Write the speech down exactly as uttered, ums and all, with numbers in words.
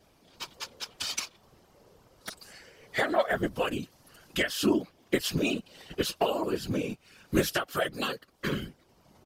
Hello everybody, guess who? It's me, it's always me, Mister Pregnant.